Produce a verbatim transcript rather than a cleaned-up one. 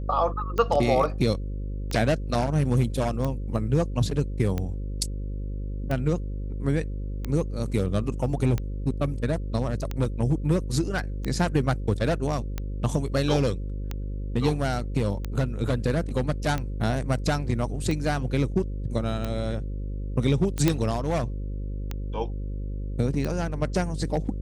Tao rất tò mò đấy. Kiểu trái đất nó thành một hình tròn đúng không? Và nước nó sẽ được kiểu là nước mới biết nước uh, kiểu nó có một cái lục trung tâm trái đất, nó gọi là trọng lực, nó hút nước giữ lại cái sát bề mặt của trái đất đúng không? Nó không bị bay lơ lửng. Thế nhưng mà kiểu gần gần trái đất thì có mặt trăng. Đấy, mặt trăng thì nó cũng sinh ra một cái lực hút gọi là một cái lực hút riêng của nó đúng không? Đúng. Ừ, thì rõ ràng là mặt trăng nó sẽ có hút